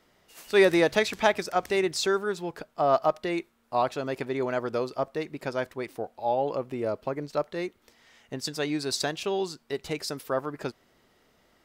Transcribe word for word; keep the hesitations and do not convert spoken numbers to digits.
So yeah, the uh, texture pack is updated. Servers will uh, update. I'll actually make a video whenever those update because I have to wait for all of the uh, plugins to update. And since I use Essentials, it takes them forever because